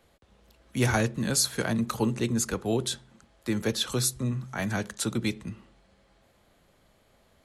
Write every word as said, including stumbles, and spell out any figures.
Wir halten es für ein grundlegendes Gebot, dem Wettrüsten Einhalt zu gebieten.